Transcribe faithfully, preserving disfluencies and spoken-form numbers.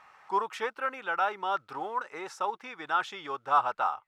કુરુક્ષેત્રની લડાઈમાં દ્રોણ એ સૌથી વિનાશી યોદ્ધા હતા.